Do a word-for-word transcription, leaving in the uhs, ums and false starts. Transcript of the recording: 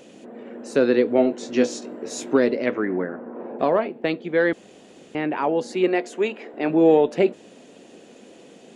so that it won't just spread everywhere. All right, thank you very much, and I will see you next week, and we'll take